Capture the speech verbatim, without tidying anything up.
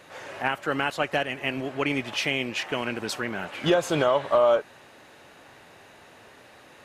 after a match like that, and, and what do you need to change going into this rematch? Yes and no. Uh,